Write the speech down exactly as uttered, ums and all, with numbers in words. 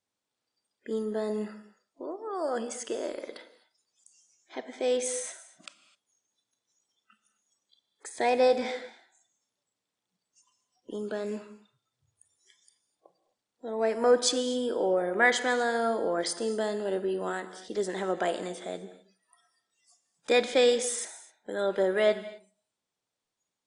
Bean Bun. Oh, he's scared. Happy face. Excited. Bean Bun. Little white mochi or marshmallow or steam bun, whatever you want. He doesn't have a bite in his head. Dead face with a little bit of red